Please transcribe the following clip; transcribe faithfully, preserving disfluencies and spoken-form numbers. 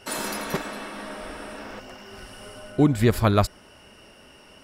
Und wir verlassen